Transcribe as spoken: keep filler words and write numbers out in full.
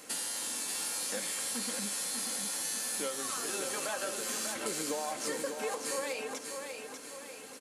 This is awesome. This feels great.